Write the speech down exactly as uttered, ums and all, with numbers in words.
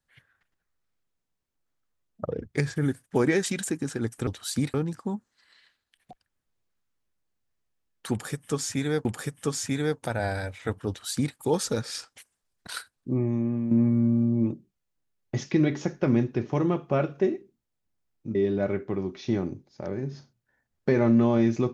A ver, es el, podría decirse que es electroducir iónico. Tu objeto sirve, tu objeto sirve para reproducir cosas. Mm, es que no exactamente, forma parte de la reproducción, ¿sabes? Pero no es lo